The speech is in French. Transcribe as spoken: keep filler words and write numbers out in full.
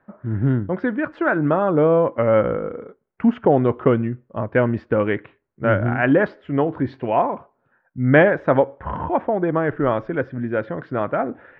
Mm-hmm. Donc, c'est virtuellement là euh, tout ce qu'on a connu en termes historiques. Euh, mm-hmm. À l'Est, c'est une autre histoire, mais ça va profondément influencer la civilisation occidentale.